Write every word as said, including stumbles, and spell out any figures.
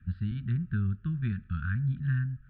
sĩ đến từ tu viện ở Ái Nhĩ Lan